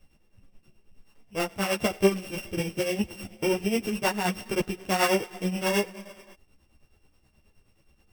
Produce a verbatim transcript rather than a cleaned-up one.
Boa tarde a todos os presentes, ouvintes da Rádio Tropical em